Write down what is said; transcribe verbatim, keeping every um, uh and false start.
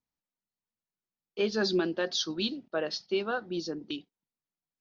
És esmentat sovint per Esteve Bizantí.